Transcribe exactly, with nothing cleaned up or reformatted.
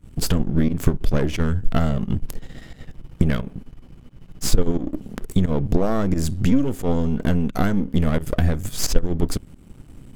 don't read for pleasure. Um, you know, so, you know, a blog is beautiful, and, and I'm, you know, I've, I have several books